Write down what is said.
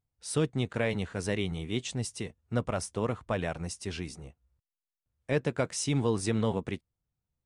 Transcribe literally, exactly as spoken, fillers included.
Сотни крайних озарений вечности на просторах полярности жизни. Это как символ земного притяжения.